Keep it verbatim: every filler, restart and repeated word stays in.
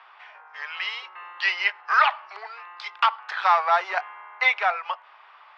li genye lot moun qui ap travail également